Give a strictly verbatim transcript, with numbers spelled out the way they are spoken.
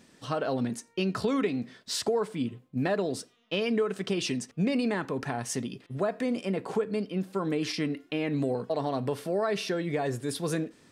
H U D elements, including score feed, medals, and notifications, minimap opacity, weapon and equipment information, and more. Hold on, hold on. Before I show you guys, this was an